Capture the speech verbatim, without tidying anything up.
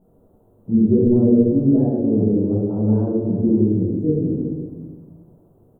He's just one of the few guys who have been allowed to do it consistently.